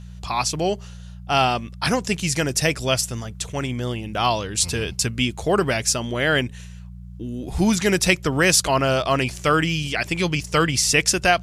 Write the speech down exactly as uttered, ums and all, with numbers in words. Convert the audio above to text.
possible. Um, I don't think he's going to take less than like twenty million dollars to, mm-hmm. to be a quarterback somewhere. And who's going to take the risk on a on a thirty? I think he'll be thirty-six at that